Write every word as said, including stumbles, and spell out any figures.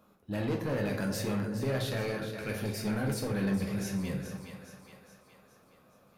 La letra de la canción ve a Jagger reflexionar sobre el envejecimiento.